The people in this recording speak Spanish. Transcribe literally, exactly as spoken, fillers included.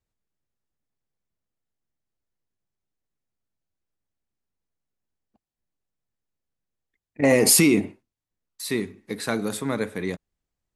Eh, sí, sí, exacto, a eso me refería.